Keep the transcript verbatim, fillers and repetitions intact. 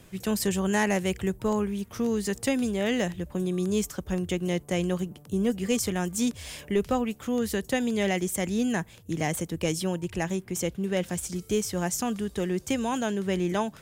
Débutons ce journal avec le Port Louis Cruise Terminal. Le Premier ministre Prem Jagnat a inauguré ce lundi le Port Louis Cruise Terminal à Les Salines. Il a à cette occasion déclaré que cette nouvelle facilité sera sans doute le témoin d'un nouvel élan